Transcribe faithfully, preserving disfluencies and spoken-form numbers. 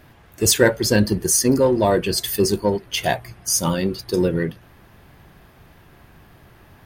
This represented the single largest physical check signed delivered.